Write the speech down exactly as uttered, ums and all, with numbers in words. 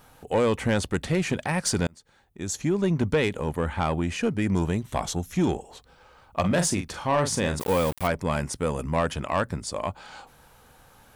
Oil transportation accidents is fueling debate over how we should be moving fossil fuels. A messy tar sands oil pipeline spill in March in Arkansas